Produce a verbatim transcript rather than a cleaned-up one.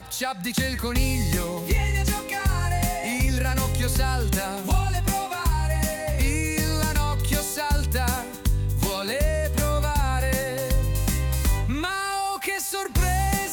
Ciap dice il coniglio, vieni a giocare. Il ranocchio salta, vuole provare. Il ranocchio salta, vuole provare. Ma oh che sorpresa!